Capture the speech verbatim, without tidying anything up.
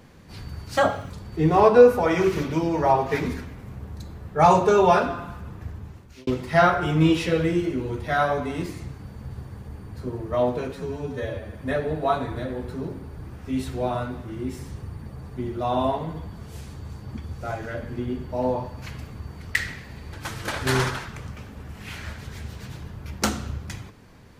So, in order for you to do routing, router one, you will tell initially you will tell this to router two that network one and network two. This one is belong directly or